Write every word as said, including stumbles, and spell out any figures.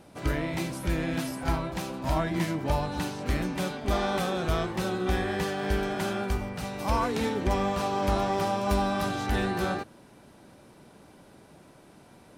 Praise this hour. Are you washed in the blood of the Lamb? Are you washed?